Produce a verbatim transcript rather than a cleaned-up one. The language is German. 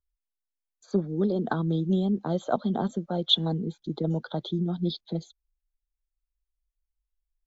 Sowohl in Armenien als auch in Aserbaidschan ist die Demokratie noch nicht fest.